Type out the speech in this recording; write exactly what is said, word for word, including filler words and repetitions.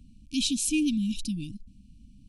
They should see him afterward.